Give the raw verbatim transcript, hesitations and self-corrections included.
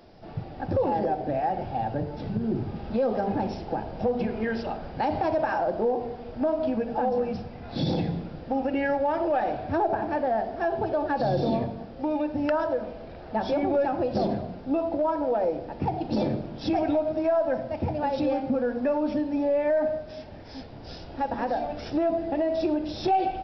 had a bad habit too. 也有个坏习惯。Hold your ears up. 来，大家把耳朵。Monkey would always move an ear one way. 他会把他的，他会挥动他的耳朵。Move it the other. 两边互相挥动。Look one way. 看一边。She would look the other. 再看另外一边。She would put her nose in the air. 还把他的 sniff, and then she would shake.